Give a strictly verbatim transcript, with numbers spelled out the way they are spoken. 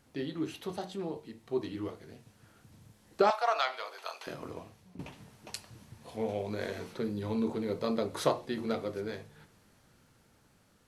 でいる人たちも一方でいるわけね。だから涙が出たんだよ俺は。こうね本当に日本の国がだんだん腐っていく中でね、